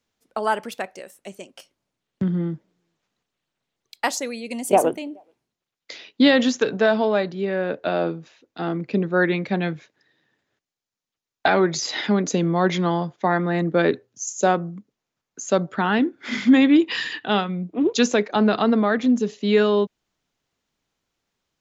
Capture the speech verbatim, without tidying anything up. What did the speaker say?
a lot of perspective, I think. Mm-hmm. Ashley, were you going to say yeah, something? Yeah, just the, the whole idea of um, converting kind of, I would, I wouldn't say marginal farmland, but sub subprime maybe, um, mm-hmm. just like on the on the margins of field.